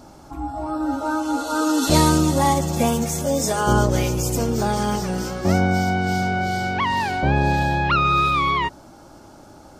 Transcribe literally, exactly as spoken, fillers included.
Young blood thinks there's always tomorrow.